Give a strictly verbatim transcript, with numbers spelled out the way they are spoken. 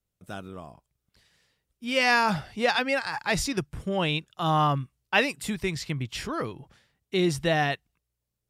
that at all. Yeah, yeah. I mean, I, I see the point. Um, I think two things can be true. Is that